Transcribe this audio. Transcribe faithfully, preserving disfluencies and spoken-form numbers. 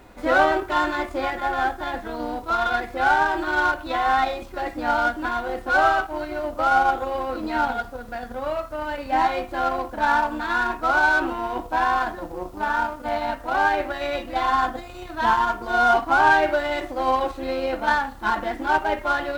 Сёнка на седово сажу поросенок, яичко снес на высокую гору, нес без руку, яйцо украл, ногому подругу клал, слепой выглядывал, глухой выслушивал, а без ногой полю